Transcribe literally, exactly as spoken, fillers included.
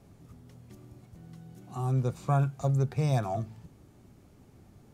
on the front of the panel.